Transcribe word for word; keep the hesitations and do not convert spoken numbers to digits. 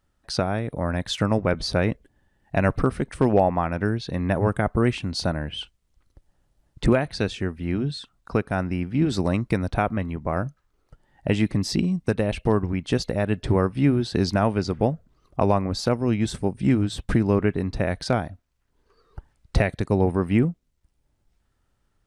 X I or an external website, and are perfect for wall monitors in network operations centers. To access your views, click on the Views link in the top menu bar. As you can see, the dashboard we just added to our views is now visible, along with several useful views preloaded into X I. Tactical Overview,